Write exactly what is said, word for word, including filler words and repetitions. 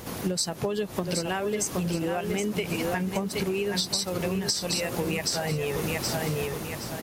Los apoyos controlables individualmente están construidos sobre una sólida cubierta de nieve.